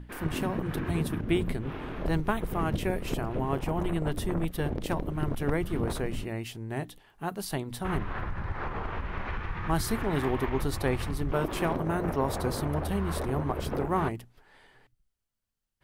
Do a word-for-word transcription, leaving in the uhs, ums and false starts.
From Cheltenham to Painswick Beacon, then back via Churchtown while joining in the two metre Cheltenham Amateur Radio Association net at the same time. My signal is audible to stations in both Cheltenham and Gloucester simultaneously on much of the ride.